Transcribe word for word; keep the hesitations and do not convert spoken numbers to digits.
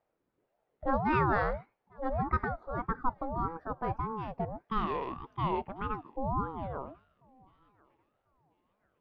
แล้วไงวะแล้วมันก็ต้องคอยประคบประงมเขาไปตั้งไงจนแก่แก่กันไม่ทั้งคู่ไงหรอ